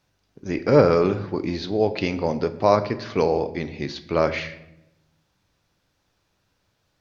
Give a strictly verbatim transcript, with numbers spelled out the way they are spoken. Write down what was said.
The Earl who is walking on the parquet floor in his plush.